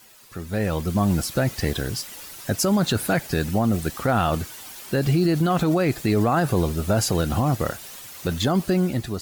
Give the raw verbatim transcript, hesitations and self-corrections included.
prevailed among the spectators had so much affected one of the crowd that he did not await the arrival of the vessel in harbor, but jumping into a